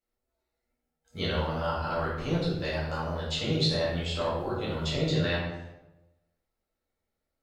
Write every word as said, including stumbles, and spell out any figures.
You know, and I, I repent of that and I want to change that. And you start working on changing that.